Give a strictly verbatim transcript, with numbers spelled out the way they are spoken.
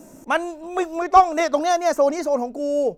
มันไม่ไม่ต้องเนี่ยตรงเนี้ยเนี่ยโซนนี้โซนของกู